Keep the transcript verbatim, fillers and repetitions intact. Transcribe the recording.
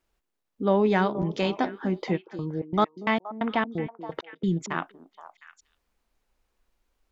老友唔記得去屯門湖安街參加門徒批練習